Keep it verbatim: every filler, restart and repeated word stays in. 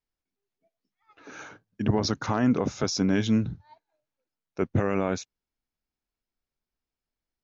It was a kind of fascination that paralyzed